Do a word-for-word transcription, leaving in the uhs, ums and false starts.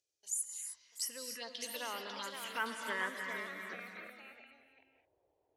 Tror du att Liberalernas chanser att